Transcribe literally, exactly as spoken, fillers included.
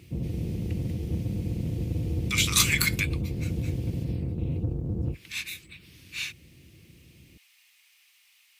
どうした？カレー食ってんの？